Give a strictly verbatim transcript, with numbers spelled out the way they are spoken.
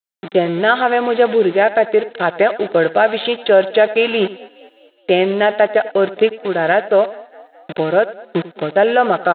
जेन्ना हांवें म्हज्या भुरग्या खातीर खातें उगडपा विशीं चर्चा केली तेन्ना ताच्या अर्थीक फुडाराचो बरोच हुस्को जाल्लो म्हाका.